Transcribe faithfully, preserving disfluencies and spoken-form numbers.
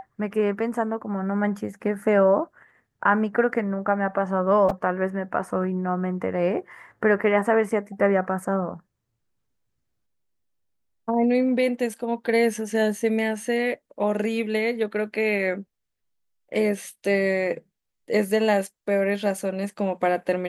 Me quedé pensando como no manches, qué feo. A mí creo que nunca me ha pasado, o tal vez me pasó y no me enteré, pero quería saber si a ti te había pasado. Ay, no inventes, ¿cómo crees? O sea, se me hace horrible. Yo creo que este es de las peores razones como para terminar